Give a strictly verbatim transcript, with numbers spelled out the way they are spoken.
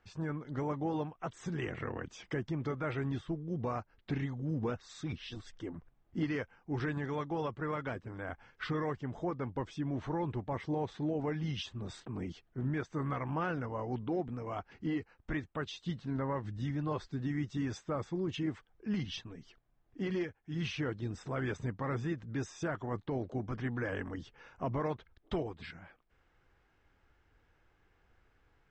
глаголом «отслеживать», каким-то даже не сугубо, тригубо сыщеским. Или уже не глагол, а прилагательное. Широким ходом по всему фронту пошло слово «личностный». Вместо нормального, удобного и предпочтительного в девяноста девяти из ста случаев «личный». Или еще один словесный паразит, без всякого толку употребляемый. Оборот тот же.